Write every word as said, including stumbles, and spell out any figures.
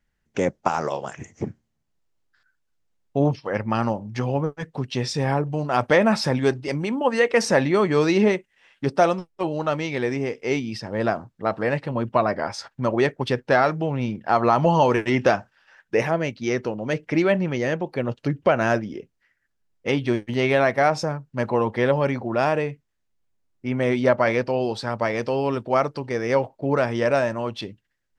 Qué palo, marica. Uf, hermano, yo me escuché ese álbum, apenas salió, el, di- el mismo día que salió, yo dije, yo estaba hablando con una amiga y le dije, hey, Isabela, la plena es que me voy para la casa, me voy a escuchar este álbum y hablamos ahorita, déjame quieto, no me escribas ni me llames porque no estoy para nadie. Hey, yo llegué a la casa, me coloqué los auriculares y me y apagué todo, o sea, apagué todo el cuarto, quedé a oscuras y ya era de noche.